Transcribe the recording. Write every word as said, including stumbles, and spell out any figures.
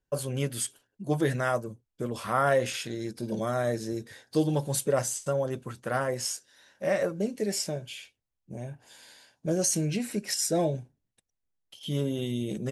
Estados Unidos governado pelo Reich e tudo mais, e toda uma conspiração ali por trás. É, é bem interessante, né? Mas assim, de ficção, que